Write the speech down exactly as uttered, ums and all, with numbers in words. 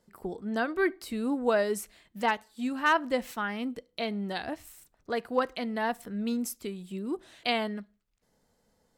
Cool. Number two was that you have defined enough, like what enough means to you. And